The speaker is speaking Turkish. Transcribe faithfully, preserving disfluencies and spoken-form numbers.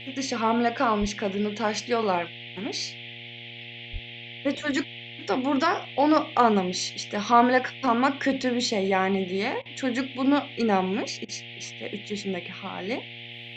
dışı hamile kalmış kadını taşlıyorlarmış. Ve çocuk da buradan onu anlamış. İşte hamile kalmak kötü bir şey yani diye. Çocuk bunu inanmış. İşte üç yaşındaki hali.